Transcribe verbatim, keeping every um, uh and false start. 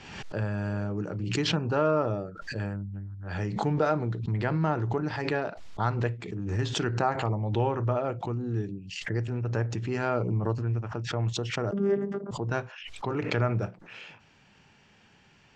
آه والابليكيشن ده آه هيكون بقى مج- مجمع لكل حاجة عندك، الهيستوري بتاعك على مدار بقى كل الحاجات اللي انت تعبت فيها، المرات اللي انت دخلت فيها مستشفى لا تاخدها، كل الكلام ده.